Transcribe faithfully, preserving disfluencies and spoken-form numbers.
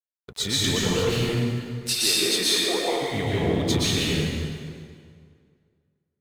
执着的偏，且只是我有无之偏。